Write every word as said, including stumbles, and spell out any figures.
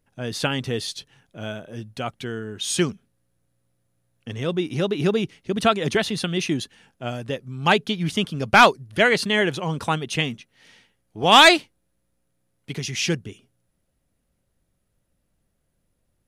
uh, scientist, uh, Doctor Soon. And he'll be he'll be he'll be he'll be talking addressing some issues uh, that might get you thinking about various narratives on climate change. Why? Because you should be.